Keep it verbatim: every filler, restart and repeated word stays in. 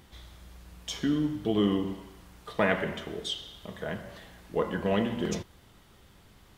two blue clamping tools, okay? What you're going to do